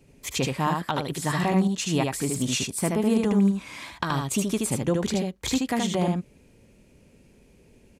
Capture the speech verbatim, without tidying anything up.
v Čechách, ale i v zahraničí, jak si zvýšit sebevědomí a cítit se dobře při každém